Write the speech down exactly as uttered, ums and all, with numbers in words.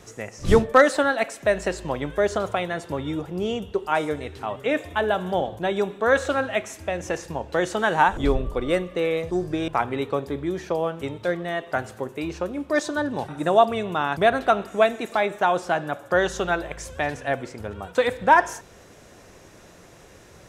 business. Yung personal expenses mo, yung personal finance mo, you need to iron it out. If alam mo na yung personal expenses mo, personal ha, yung kuryente, tubig, family contribution, internet, transportation, yung personal mo. Ginawa mo yung math, meron kang twenty-five thousand na personal expense every single month. So if that's